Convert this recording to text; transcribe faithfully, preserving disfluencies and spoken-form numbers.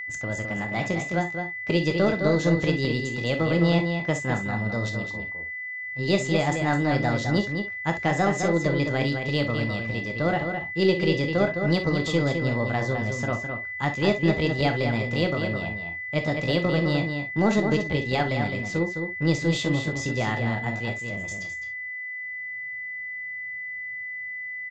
законодательства кредитор должен предъявить требования к основному должнику. Если основной должник отказался удовлетворить требования кредитора или кредитор не получил от него в разумный срок ответ на предъявленное требование, это требование может быть предъявлено лицу, несущему субсидиарную ответственность.